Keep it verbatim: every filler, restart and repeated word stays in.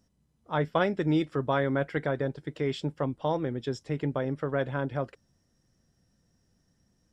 I find the need for biometric identification from palm images taken by infrared handheld